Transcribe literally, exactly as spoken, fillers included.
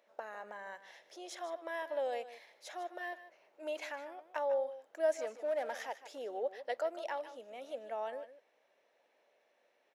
ปลามาพี่ชอบมากเลยชอบมากมีทั้งเอาเกลือสีชมพูเนี่ยมาขัดผิวแล้วก็มีเอาหินเนี่ยหินร้อน